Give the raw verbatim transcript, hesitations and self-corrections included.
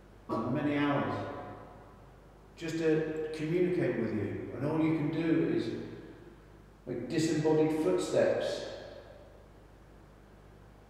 Many hours just to communicate with you, and all you can do is like disembodied footsteps